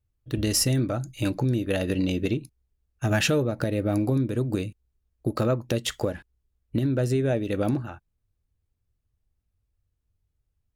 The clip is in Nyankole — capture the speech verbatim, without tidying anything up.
December enkumi ibiri abiri n'ebiri abashaho bakareeba ngu omubiri gwe gukaba gutakikora n'emibazi ei babaire bamuha